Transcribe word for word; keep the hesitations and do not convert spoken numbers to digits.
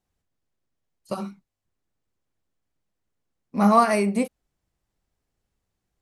صح. ما هو دي